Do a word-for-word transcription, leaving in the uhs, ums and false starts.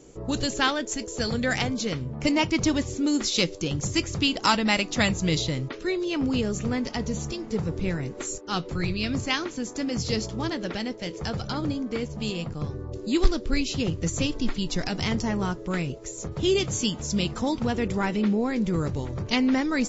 With a solid six-cylinder engine connected to a smooth shifting six-speed automatic transmission, premium wheels lend a distinctive appearance. A premium sound system is just one of the benefits of owning this vehicle. You will appreciate the safety feature of anti-lock brakes. Heated seats make cold weather driving more endurable, and memory